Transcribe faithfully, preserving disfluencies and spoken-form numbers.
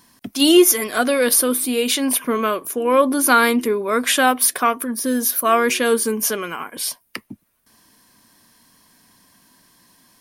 These and other associations promote floral design through workshops, conferences, flower shows, and seminars.